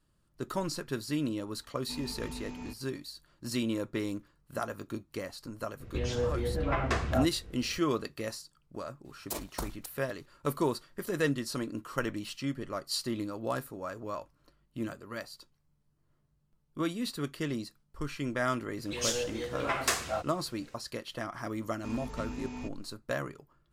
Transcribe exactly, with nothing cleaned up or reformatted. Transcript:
The concept of Xenia was closely associated with Zeus, Xenia being that of a good guest and that of a good host, and this ensured that guests were or should be treated fairly. Of course, if they then did something incredibly stupid like stealing a wife away, well, you know the rest. We're used to Achilles pushing boundaries and questioning codes. Last week I sketched out how he ran amok over the importance of burial.